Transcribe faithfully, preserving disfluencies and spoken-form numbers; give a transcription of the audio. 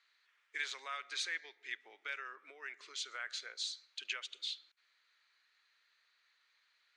It has allowed disabled people better, more inclusive access to justice.